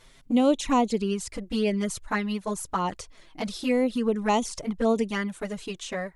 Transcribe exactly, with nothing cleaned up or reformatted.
No tragedies could be in this primeval spot, and here he would rest and build again for the future.